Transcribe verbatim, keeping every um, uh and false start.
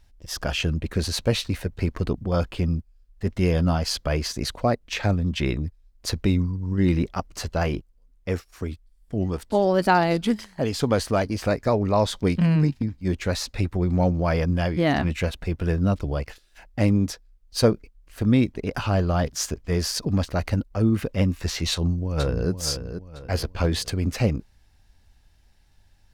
discussion, because especially for people that work in the D and I space, it's quite challenging to be really up to date every form of all the time. And it's almost like it's like, oh, last week mm. you, you addressed people in one way, and now you yeah. can address people in another way. And so for me, it highlights that there's almost like an overemphasis on words, words as opposed to intent.